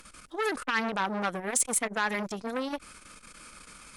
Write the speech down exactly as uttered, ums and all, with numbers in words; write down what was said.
"You weren't crying about mothers," he said rather indignantly.